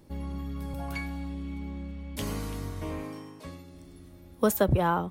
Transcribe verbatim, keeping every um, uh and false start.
What's up, y'all?